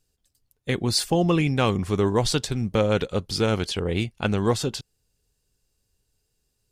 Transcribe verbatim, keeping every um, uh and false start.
It was formerly known for the Rossitten Bird Observatory and the Rossitten